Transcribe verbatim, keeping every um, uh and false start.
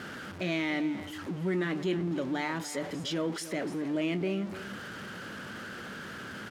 and we're not getting the laughs at the jokes that we're landing.